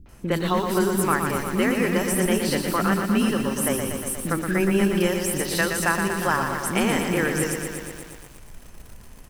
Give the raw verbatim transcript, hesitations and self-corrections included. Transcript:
Then Whole Foods Market, they're your destination for unbeatable savings, from premium gifts to show-stopping flowers and irresistible